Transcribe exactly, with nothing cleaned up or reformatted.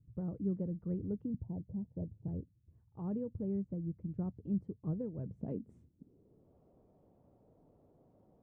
Sprout, you'll get a great looking podcast website, audio players that you can drop into other websites,